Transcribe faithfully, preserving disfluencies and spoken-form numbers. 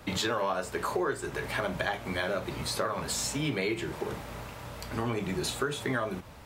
You generalize the chords that they're kind of backing that up, and you start on a C major chord. I normally do this first finger on the